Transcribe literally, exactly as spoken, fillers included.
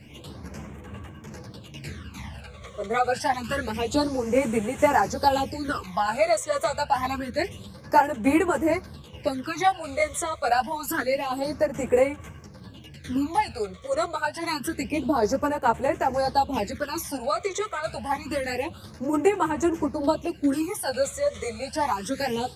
पंधरा वर्षानंतर महाजन मुंडे दिल्लीतल्या राजकारणातून बाहेर असल्याचं आता पाहायला मिळतंय, कारण बीडमध्ये पंकजा मुंडेंचा पराभव झालेला आहे, तर तिकडे मुंबईतून पूनम महाजन यांचं तिकीट भाजपनं कापलंय. त्यामुळे आता भाजपला सुरुवातीच्या काळात उभारी देणाऱ्या मुंडे महाजन कुटुंबातले कुणीही सदस्य दिल्लीच्या राजकारणात